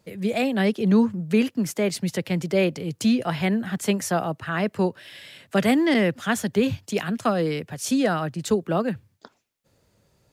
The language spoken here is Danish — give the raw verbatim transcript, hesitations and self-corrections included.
Vi aner ikke endnu, hvilken statsministerkandidat de og han har tænkt sig at pege på. Hvordan presser det de andre partier og de to blokke?